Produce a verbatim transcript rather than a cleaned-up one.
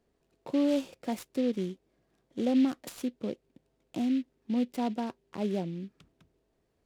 Kuih Kasturi, Lemak Siput and Murtabak Ayam